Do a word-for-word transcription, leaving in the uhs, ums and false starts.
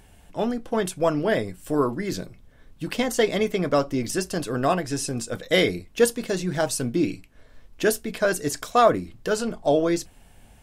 only points one way for a reason. You can't say anything about the existence or non-existence of A just because you have some B. Just because it's cloudy doesn't always